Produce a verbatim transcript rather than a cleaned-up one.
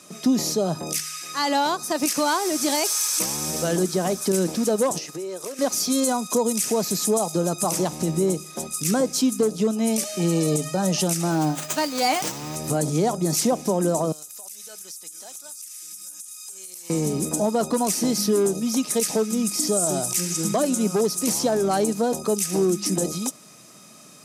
tous. Alors, ça fait quoi, le direct? Bah, le direct, euh, tout d'abord, je vais remercier encore une fois ce soir de la part d'R P B Mathilde Dionnet et Benjamin Vallière. Vallière, bien sûr, pour leur euh, formidable spectacle. Et on va commencer ce Musique Rétro Mix. Euh, bah, il est beau, spécial live, comme vous, tu l'as dit.